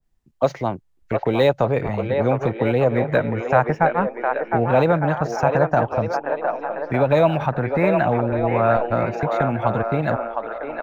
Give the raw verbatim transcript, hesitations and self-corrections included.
اصلا في الكليه طبيعي، يعني اليوم في الكليه بيبدا من الساعه تسعة، وغالبا بنخلص الساعه ثلاثة او خمسة. بيبقى غالبا محاضرتين او آه، سيكشن ومحاضرتين او